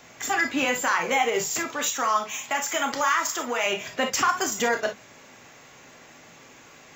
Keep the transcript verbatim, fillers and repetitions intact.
six hundred P S I. That is super strong. That's going to blast away the toughest dirt, the